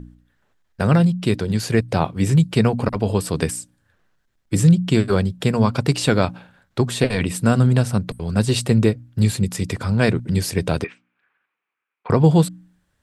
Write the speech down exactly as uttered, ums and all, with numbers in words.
ながら日経とニュースレター With 日経のコラボ放送です。With 日経は日経の若手記者が読者やリスナーの皆さんと同じ視点でニュースについて考えるニュースレターです。コラボ放送